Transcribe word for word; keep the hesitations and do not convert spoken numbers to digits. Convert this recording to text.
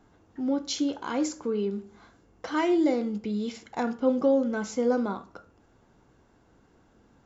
Mochi Ice Cream Kai Lan Beef and Punggol Nasi Lemak